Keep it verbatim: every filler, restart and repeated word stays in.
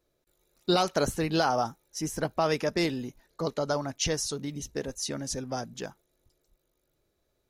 L'altra strillava, si strappava i capelli, colta da un accesso di disperazione selvaggia.